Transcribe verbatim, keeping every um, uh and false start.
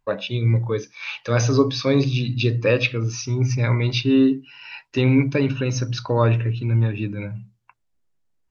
potinho, alguma coisa. Então essas opções de, dietéticas, assim, realmente tem muita influência psicológica aqui na minha vida, né?